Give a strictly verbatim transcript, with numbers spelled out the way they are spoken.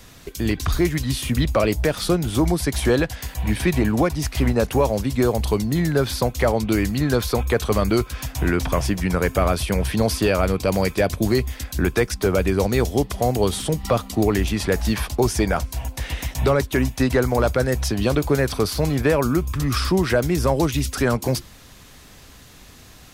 les préjudices subis par les personnes homosexuelles du fait des lois discriminatoires en vigueur entre mille neuf cent quarante-deux et mille neuf cent quatre-vingt-deux. Le principe d'une réparation financière a notamment été approuvé. Le texte va désormais reprendre son parcours législatif au Sénat. Dans l'actualité également, la planète vient de connaître son hiver le plus chaud jamais enregistré. Un constat